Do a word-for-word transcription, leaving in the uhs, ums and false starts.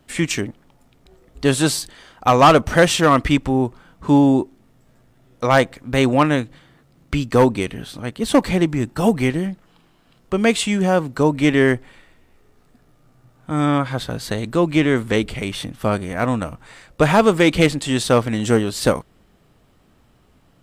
future. There's just a lot of pressure on people who, like, they want to be go-getters. Like, it's okay to be a go-getter, but make sure you have go-getter, uh, how should I say, go-getter vacation. Fuck it, I don't know. But have a vacation to yourself and enjoy yourself.